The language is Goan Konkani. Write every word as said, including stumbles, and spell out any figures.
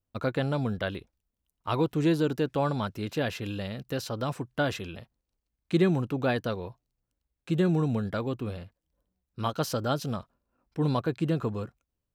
म्हाका केन्ना म्हणटाली, आगो तुजें जर तें तोंड मातयेचें आशिल्लें तें सदां फुट्टा आशिल्लें. कितें म्हूण तूं गायता गो? कितें म्हूण म्हणटा गो तूं हें? म्हाका सदांच ना, पूण म्हाका कितें खबर?